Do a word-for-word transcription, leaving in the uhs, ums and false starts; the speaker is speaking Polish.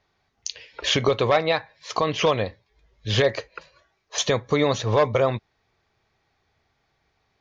Przygotowania skończone — rzekł, wstępując w obręb